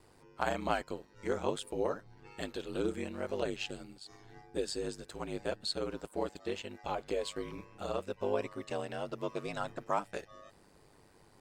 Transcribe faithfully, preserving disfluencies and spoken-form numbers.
I am Michael, your host for Antediluvian Revelations. This is the twentieth episode of the fourth edition podcast reading of the poetic retelling of the Book of Enoch the Prophet.